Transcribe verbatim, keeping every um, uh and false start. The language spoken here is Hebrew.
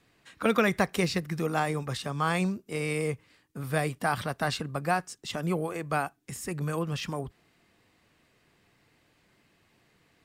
קודם כל הייתה קשת גדולה היום בשמיים, והייתה החלטה של בג"ץ, שאני רואה בה הישג מאוד משמעותי.